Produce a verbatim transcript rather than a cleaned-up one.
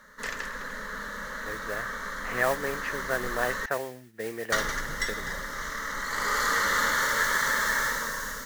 Pois é. Realmente os animais são bem melhores que o ser humano.